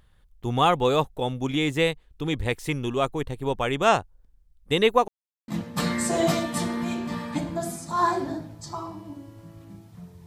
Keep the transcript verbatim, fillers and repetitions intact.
তোমাৰ বয়স কম বুলিয়েই যে তুমি ভেকচিন নোলোৱাকৈ থাকিব পাৰিবা? তেনেকুৱা